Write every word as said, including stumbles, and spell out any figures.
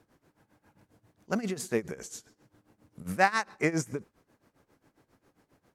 Let me just say this. That is the